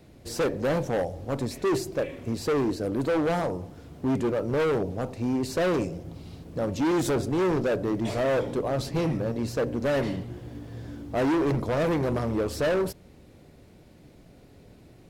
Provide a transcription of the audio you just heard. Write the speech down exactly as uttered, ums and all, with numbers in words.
said, therefore, what is this that he says, a little while? We do not know what he is saying. Now Jesus knew that they desired to ask him, and he said to them, are you inquiring among yourselves?